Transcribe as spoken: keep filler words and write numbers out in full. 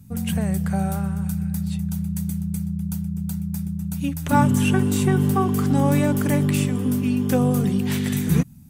Czekać i patrzeć się w okno jak Reksiu i Doli.